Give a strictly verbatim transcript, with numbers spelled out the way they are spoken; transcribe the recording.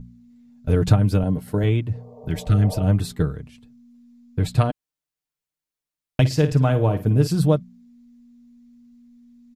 There are times that I'm afraid. There's times that I'm discouraged. There's times I said to my wife, and this is what